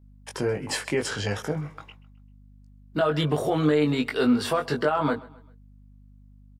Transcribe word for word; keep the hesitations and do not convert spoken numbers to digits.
heeft uh, iets verkeerds gezegd, hè? Nou, die begon, meen ik, een zwarte dame